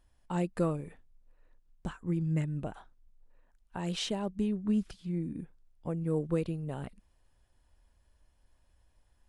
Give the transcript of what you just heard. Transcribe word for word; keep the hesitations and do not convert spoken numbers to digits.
I go, but remember, I shall be with you on your wedding night.